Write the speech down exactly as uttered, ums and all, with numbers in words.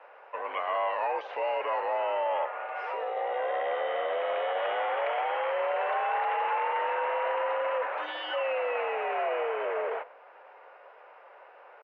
Eine Herausforderer